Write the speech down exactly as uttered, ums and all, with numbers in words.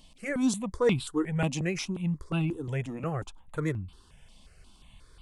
Here is the place where imagination in play and later in art come in.